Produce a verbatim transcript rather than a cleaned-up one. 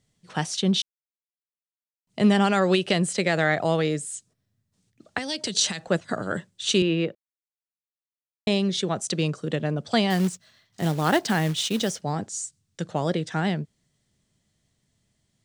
questions. And then on our weekends together, I always, I like to check with her. She, she wants to be included in the plans. And a lot of times she just wants the quality time.